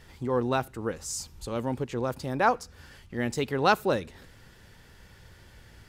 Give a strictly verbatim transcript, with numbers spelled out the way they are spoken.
your left wrists. So everyone put your left hand out. You're going to take your left leg.